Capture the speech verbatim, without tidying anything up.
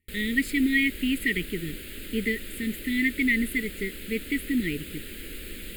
ആവശ്യമായ ഫീസ് അടയ്ക്കുക. ഇത് സംസ്ഥാനത്തിനനുസരിച്ച് വ്യത്യസ്തമായിരിക്കും.